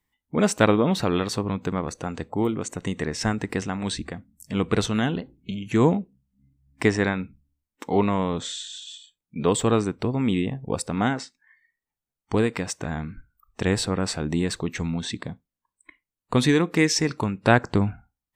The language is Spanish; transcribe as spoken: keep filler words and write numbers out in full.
Buenas tardes, vamos a hablar sobre un tema bastante cool, bastante interesante, que es la música. En lo personal, yo, que serán unos dos horas de todo mi día, o hasta más, puede que hasta tres horas al día escucho música. Considero que es el contacto